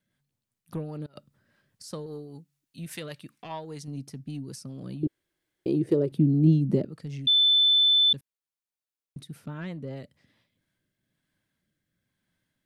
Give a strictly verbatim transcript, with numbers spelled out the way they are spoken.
growing up. So you feel like you always need to be with someone. You and you feel like you need that because you to find that